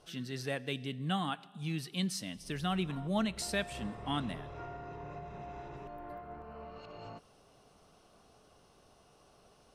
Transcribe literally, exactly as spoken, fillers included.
is that they did not use incense. There's not even one exception on that.